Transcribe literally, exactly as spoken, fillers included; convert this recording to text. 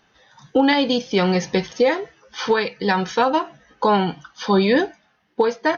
Una edición especial fue lanzada con For You puesta